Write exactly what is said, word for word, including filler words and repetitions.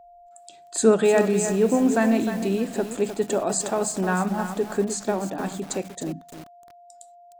Zur Realisierung seiner Idee verpflichtete Osthaus namhafte Künstler und Architekten.